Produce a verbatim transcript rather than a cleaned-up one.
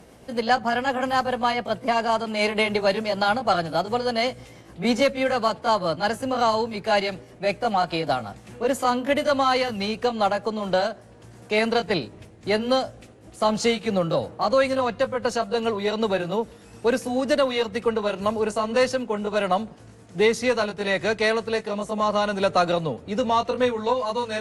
ഭരണഘടനാപരമായ പ്രത്യാഘാതം നേരിടേണ്ടി വരും എന്നാണ് പറഞ്ഞത്. അതുപോലെ തന്നെ ബി ജെ പിയുടെ വക്താവ് നരസിംഹറാവുവും ഇക്കാര്യം വ്യക്തമാക്കിയതാണ്. ഒരു സംഘടിതമായ നീക്കം നടക്കുന്നുണ്ട് കേന്ദ്രത്തിൽ എന്ന് സംശയിക്കുന്നുണ്ടോ, അതോ ഇങ്ങനെ ഒറ്റപ്പെട്ട ശബ്ദങ്ങൾ ഉയർന്നു വരുന്നു? ഒരു സൂചന ഉയർത്തിക്കൊണ്ടുവരണം, ഒരു സന്ദേശം കൊണ്ടുവരണം ദേശീയ തലത്തിലേക്ക്. കേരളത്തിലെ ക്രമസമാധാന നില തകർന്നു, ഇത് മാത്രമേ ഉള്ളൂ അതോ